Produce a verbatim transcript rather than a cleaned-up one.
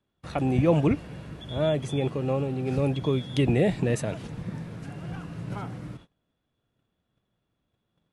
xam ni yombul ah gis ngeen ko noonu ñu ngi noonu di ko génnee ndeysaan